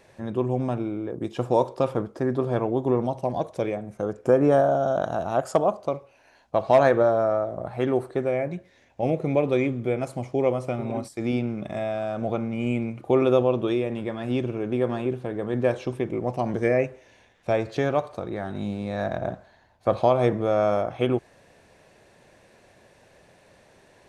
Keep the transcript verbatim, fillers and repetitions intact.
يعني دول هم اللي بيتشافوا اكتر، فبالتالي دول هيروجوا للمطعم اكتر يعني، فبالتالي ه- هكسب اكتر. فالحوار هيبقى حلو في كده يعني. وممكن برضه اجيب ناس مشهورة مثلا مم. ممثلين، آه، مغنيين، كل ده برضه ايه يعني، جماهير ليه جماهير، فالجماهير دي هتشوف المطعم بتاعي فهيتشهر اكتر يعني. آه، فالحوار هيبقى حلو.